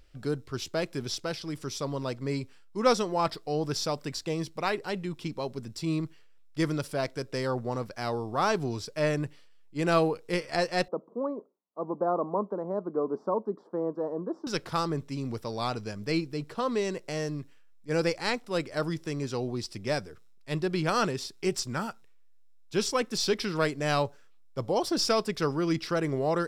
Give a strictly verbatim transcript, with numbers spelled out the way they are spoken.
good perspective, especially for someone like me who doesn't watch all the Celtics games, but I, I do keep up with the team, given the fact that they are one of our rivals. And, you know, it, at, at the point of about a month and a half ago, the Celtics fans, and this is a common theme with a lot of them, they they come in and, you know, they act like everything is always together. And to be honest, it's not. Just like the Sixers right now, the Boston Celtics are really treading water,